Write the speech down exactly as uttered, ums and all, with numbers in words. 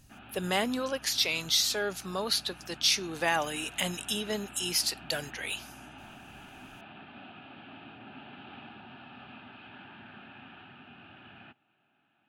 The Manual Exchange served most of the Chew Valley and even East Dundry.